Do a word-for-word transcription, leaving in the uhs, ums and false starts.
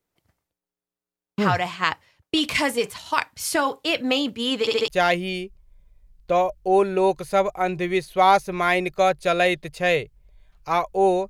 how to have, because it's hard. So it may be that चाही तऽ ओ लोक सब अंधविश्वास मानि कऽ चलैत छै आ ओ